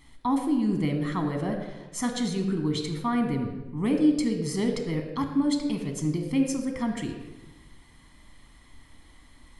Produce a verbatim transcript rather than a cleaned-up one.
Offer you them, however, such as you could wish to find them, ready to exert their utmost efforts in defense of the country.